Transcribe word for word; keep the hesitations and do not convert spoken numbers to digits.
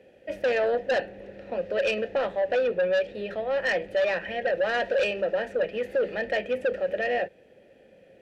เซลล์แบบของตัวเองหรือเปล่าเขาไปอยู่บนเวทีเขาก็อาจจะอยากให้แบบว่าตัวเองแบบว่าสวยที่สุดมั่นใจที่สุดเขาจะได้แบบ